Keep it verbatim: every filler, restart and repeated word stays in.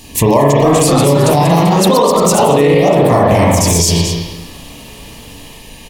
for large purchases over time, as well as consolidating other car balances.